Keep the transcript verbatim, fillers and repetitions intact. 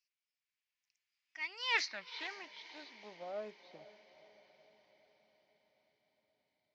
Конечно, все мечты сбываются.